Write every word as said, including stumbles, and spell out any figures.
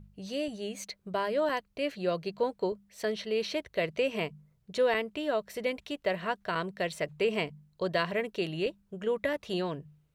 ये yeast bioactive यौगिकों को संश्लेषित करते हैं, जो एंटीऑक्सीडेंट की तरह काम कर सकते हैं, उदाहरण के लिए ग्लूटाथिओन।